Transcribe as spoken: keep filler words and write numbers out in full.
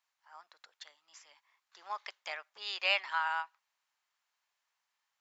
I want to talk Chinese eh. Democratic therapy then uh